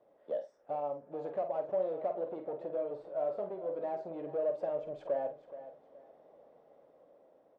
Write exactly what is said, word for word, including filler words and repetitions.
Yes. Um, there's a couple, I pointed a couple of people to those. Uh, some people have been asking you to build up sounds from scratch.